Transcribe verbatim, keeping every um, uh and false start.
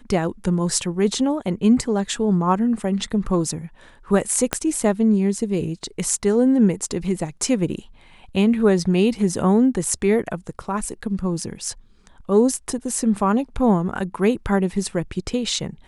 doubt the most original and intellectual modern French composer, who at sixty-seven years of age is still in the midst of his activity, and who has made his own the spirit of the classic composers, owes to the symphonic poem a great part of his reputation,